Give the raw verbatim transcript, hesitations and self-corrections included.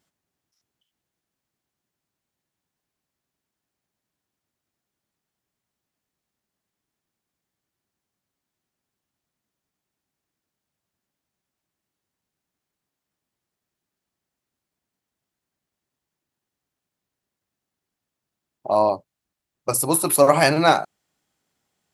اه، بس بص بصراحه يعني انا